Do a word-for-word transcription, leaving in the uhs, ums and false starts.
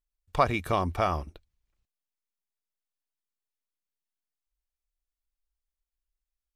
Putty compound.